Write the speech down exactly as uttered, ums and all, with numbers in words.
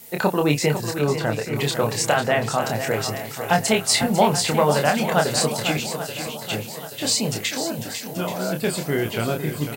a couple of weeks into the school term that you're just going to stand down contact tracing and take two months to roll out any kind of substitution, just seems extraordinary. No, I disagree with John. I think we